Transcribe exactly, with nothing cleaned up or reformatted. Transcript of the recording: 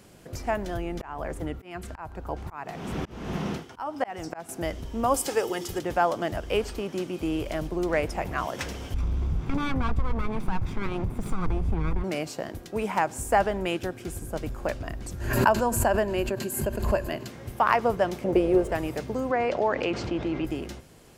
ten million dollars in advanced optical products. Of that investment, most of it went to the development of H D D V D and Blu-ray technology. In our modular manufacturing facility here at Animation, we have seven major pieces of equipment. Of those seven major pieces of equipment, five of them can be used on either Blu-ray or H D D V D.